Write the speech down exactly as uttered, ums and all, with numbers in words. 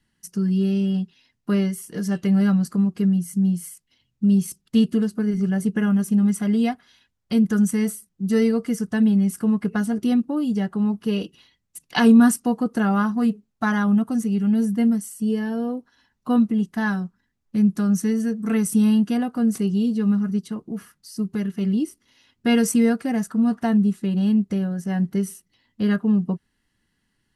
estudié, pues, o sea, tengo, digamos, como que mis, mis, mis títulos, por decirlo así, pero aún así no me salía. Entonces, yo digo que eso también es como que pasa el tiempo y ya como que hay más poco trabajo y para uno conseguir uno es demasiado complicado. Entonces, recién que lo conseguí, yo mejor dicho, uff, súper feliz, pero sí veo que ahora es como tan diferente, o sea, antes era como un poco